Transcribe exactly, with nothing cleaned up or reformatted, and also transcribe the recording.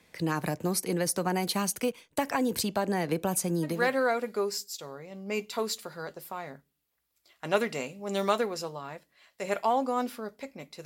Jak návratnost investované částky, tak ani případné vyplacení dividend. Read her out a ghost story and made toast for her at the fire. Another day, when their mother was alive, they had all gone for a picnic to